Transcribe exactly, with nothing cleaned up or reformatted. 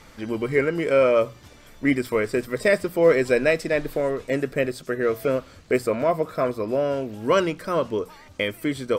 But here, let me uh read this for you. It says, Fantastic Four is a nineteen ninety-four independent superhero film based on Marvel Comics, a long-running comic book, and features the